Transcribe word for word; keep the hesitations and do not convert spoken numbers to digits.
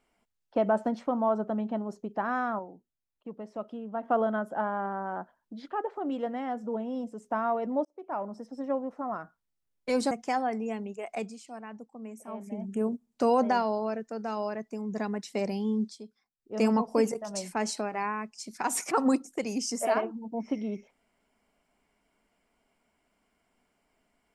que é bastante famosa também, que é no hospital, que o pessoal que vai falando as, a, de cada família, né? As doenças e tal, é no hospital. Não sei se você já ouviu falar. Eu já... Aquela ali, amiga, é de chorar do começo ao é, fim, né? Viu? Toda é. hora, toda hora tem um drama diferente, eu tem uma coisa que também te faz chorar, que te faz ficar muito triste, sabe? É, eu não consegui.